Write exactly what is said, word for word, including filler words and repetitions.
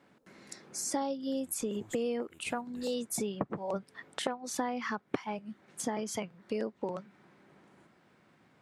西醫治標，中醫治本，中西合併製成標本